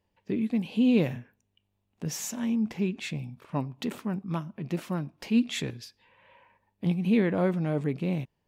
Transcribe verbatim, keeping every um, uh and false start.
that you can hear the same teaching from different different teachers, and you can hear it over and over again.